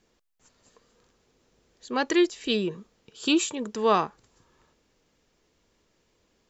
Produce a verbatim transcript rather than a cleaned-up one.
смотреть фильм хищник два